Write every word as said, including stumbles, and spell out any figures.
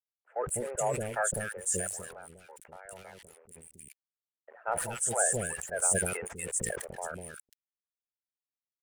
fourteen dogs carcasses that were left for biohazard, and half a sledge that outgives its apart.